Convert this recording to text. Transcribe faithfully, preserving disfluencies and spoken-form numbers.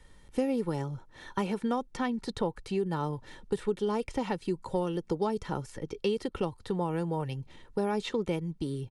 Very well. I have not time to talk to you now, but would like to have you call at the White House at eight o'clock tomorrow morning, where I shall then be.